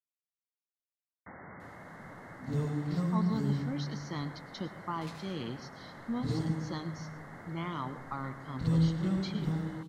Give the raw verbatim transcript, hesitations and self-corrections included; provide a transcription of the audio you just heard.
Although the first ascent took five days, most ascents now are accomplished in two.